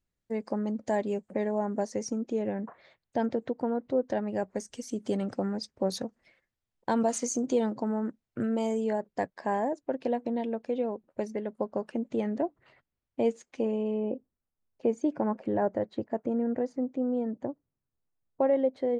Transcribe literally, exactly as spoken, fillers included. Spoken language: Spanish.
de comentario, pero ambas se sintieron, tanto tú como tu otra amiga, pues que sí tienen como esposo, ambas se sintieron como medio atacadas, porque al final lo que yo, pues de lo poco que entiendo, es que, que sí, como que la otra chica tiene un resentimiento por el hecho de